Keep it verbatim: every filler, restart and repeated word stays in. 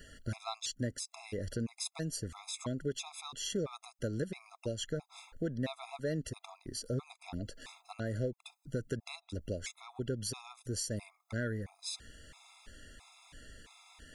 The lunch next day at an expensive restaurant which I felt sure that the living Laploshka would never have entered on his own account, and I hoped that the dead Laploshka would observe the same barriers.